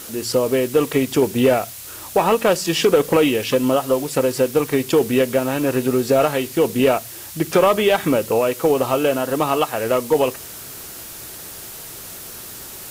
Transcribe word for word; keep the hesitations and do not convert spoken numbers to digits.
Addis Ababa ee dalka Itoobiya waxa halkaasi shir kula yeesheen madaxda ugu sareysa dalka Itoobiya gaar ahaan ra'iisul wasaaraha Itoobiya Doctor Abiy Ahmed oo ay ka wada hadleen arrimaha la xiriira gobolka